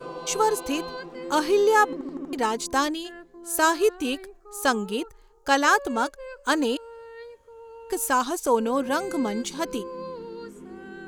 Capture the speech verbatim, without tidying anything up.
ભુવનેશ્વર સ્થિત અહિલ્યાબાઈની રાજધાની સાહિત્યિક, સંગીત, કલાત્મક અને સાહસોનો રંગમંચ હતી.